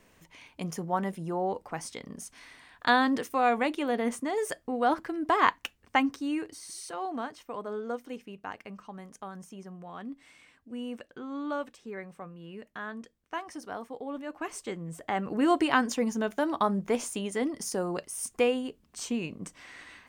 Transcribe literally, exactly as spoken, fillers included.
into one of your questions. And for our regular listeners, welcome back. Thank you so much for all the lovely feedback and comments on season one. We've loved hearing from you, and thanks as well for all of your questions. Um, we will be answering some of them on this season, so stay tuned.